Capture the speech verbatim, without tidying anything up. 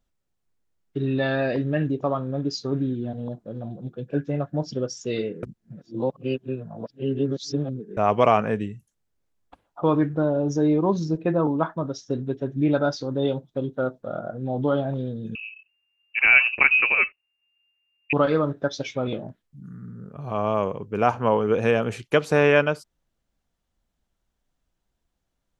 ال- المندي طبعا، المندي السعودي يعني أنا ممكن كلت هنا في مصر، بس هو غير هو غير غير السن. ده عبارة عن ايه دي؟ هو بيبقى زي رز كده ولحمة، بس بتتبيلة بقى سعودية مختلفة، فالموضوع يعني قريبة من الكبسة شوية يعني. مم، اه بلحمة، و- هي مش الكبسة هي نفس.